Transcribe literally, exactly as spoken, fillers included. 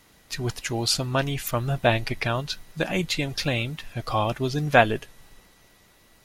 To withdraw some money from her bank account, the A T M claimed her card was invalid.